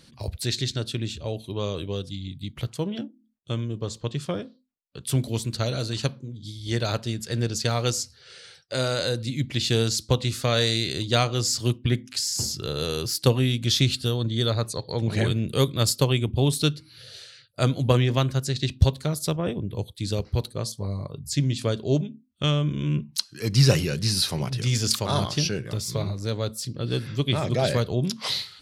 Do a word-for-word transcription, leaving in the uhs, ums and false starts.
Hauptsächlich natürlich auch über, über die, die Plattform hier, ähm, über Spotify. Zum großen Teil. Also ich habe, jeder hatte jetzt Ende des Jahres äh, die übliche Spotify-Jahresrückblicks-Story-Geschichte äh, und jeder hat es auch irgendwo okay. in irgendeiner Story gepostet. Ähm, und bei mir waren tatsächlich Podcasts dabei und auch dieser Podcast war ziemlich weit oben. Ähm, äh, dieser hier, dieses Format hier. Dieses Format ah, hier. Schön, ja. Das war sehr weit, also wirklich, ah, wirklich weit oben.